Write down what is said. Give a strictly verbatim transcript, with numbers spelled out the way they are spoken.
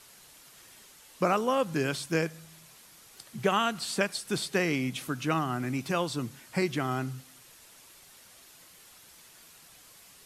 But I love this, that God sets the stage for John, and he tells him, hey, John,